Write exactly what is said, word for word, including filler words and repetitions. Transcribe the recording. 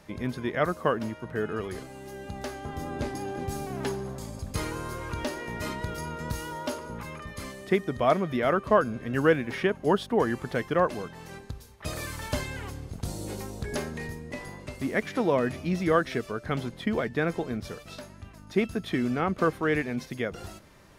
into the outer carton you prepared earlier. Tape the bottom of the outer carton and you're ready to ship or store your protected artwork. The extra large Easy Art Shipper comes with two identical inserts. Tape the two non-perforated ends together.